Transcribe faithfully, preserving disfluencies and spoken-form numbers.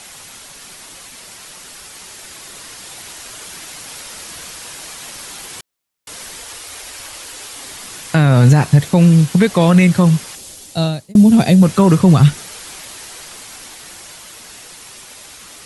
Ờ, dạ thật không không biết có nên không. Ờ, em muốn hỏi anh một câu được không ạ?